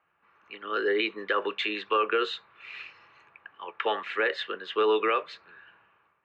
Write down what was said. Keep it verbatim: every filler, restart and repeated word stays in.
You know, they're eating double cheeseburgers or pommes frites when it's willow grubs.